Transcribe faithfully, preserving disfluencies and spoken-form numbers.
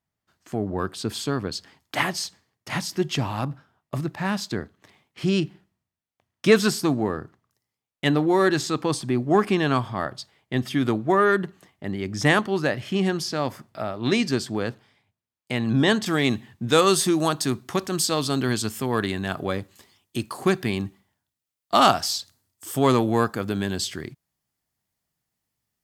for works of service. That's, that's the job of the pastor. He gives us the word, and the word is supposed to be working in our hearts. And through the word and the examples that he himself uh, leads us with, and mentoring those who want to put themselves under his authority in that way, equipping us for the work of the ministry.